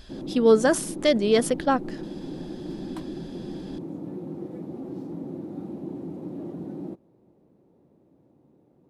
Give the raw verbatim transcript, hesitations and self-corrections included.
He was as steady as a clock.